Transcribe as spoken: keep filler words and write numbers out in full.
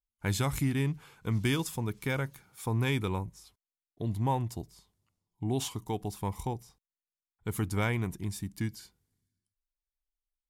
Hij zag hierin een beeld van de kerk van Nederland, ontmanteld, losgekoppeld van God, een verdwijnend instituut.